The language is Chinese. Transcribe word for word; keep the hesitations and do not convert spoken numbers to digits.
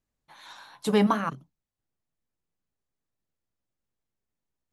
就被骂了。